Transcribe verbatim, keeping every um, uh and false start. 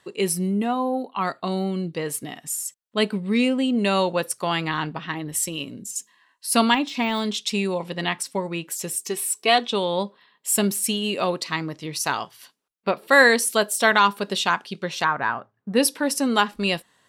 is know our own business, like really know what's going on behind the scenes. So my challenge to you over the next four weeks is to schedule some C E O time with yourself. But first, let's start off with the shopkeeper shout out. This person left me a